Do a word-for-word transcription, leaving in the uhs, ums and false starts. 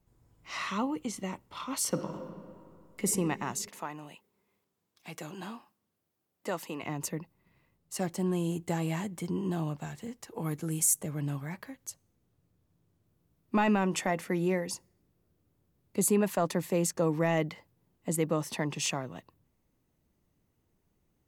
How is that possible? Cosima asked finally. I don't know, Delphine answered. Certainly, Dayad didn't know about it, or at least there were no records. My mom tried for years. Cosima felt her face go red as they both turned to Charlotte.